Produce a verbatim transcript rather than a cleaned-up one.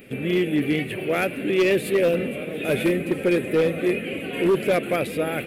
dois mil e vinte e quatro, e esse ano a gente pretende ultrapassar